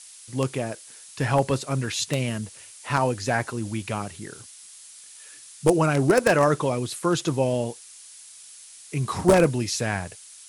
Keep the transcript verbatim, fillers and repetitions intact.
look at to help us understand how exactly we got here. But when I read that article, I was first of all incredibly sad